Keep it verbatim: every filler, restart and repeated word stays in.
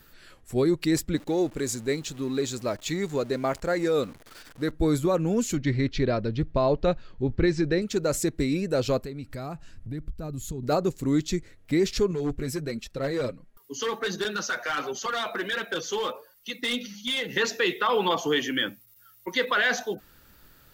Foi o que explicou o presidente do Legislativo, Adhemar Traiano. Depois do anúncio de retirada de pauta, o presidente da C P I da J M K, deputado Soldado Frutti, questionou o presidente Traiano. O senhor é o presidente dessa casa, o senhor é a primeira pessoa que tem que respeitar o nosso regimento. Porque parece que